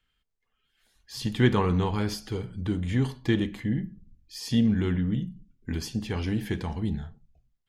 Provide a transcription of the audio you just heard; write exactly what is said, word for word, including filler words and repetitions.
Situé dans le nord-est de Gur Teleku, Sim le Lui, le cimetière juif est en ruine.